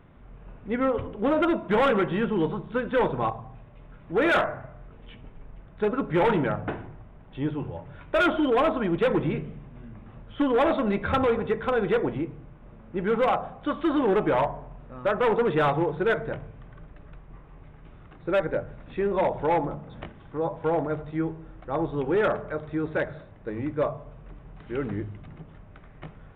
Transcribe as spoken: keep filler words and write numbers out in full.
你比如我在这个表里面极限数组是这叫什么 ？where 在这个表里面进行输出，但是输出完了是不是有个结果集？输出完了是不是你看到一个结看到一个结果集？你比如说啊，这这是我的表，但是但我这么写啊，说 select select 星号 from from from stu， 然后是 where stu sex 等于一个比如女，